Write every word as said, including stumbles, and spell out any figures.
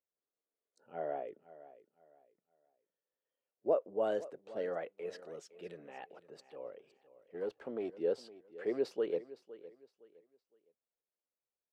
All right, all right, all right, all right. What was the playwright Aeschylus getting at with this story? Here is Prometheus, previously in...